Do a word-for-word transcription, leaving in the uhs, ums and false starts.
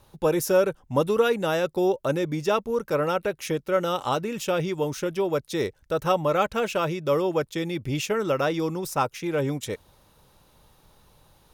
પરિસર મદુરાઈ નાયકો અને બીજાપુર કર્ણાટક ક્ષેત્રના આદિલ શાહી વંશજો વચ્ચે તથા મરાઠા શાહી દળો વચ્ચેની ભીષણ લડાઈઓનું સાક્ષી રહ્યું છે.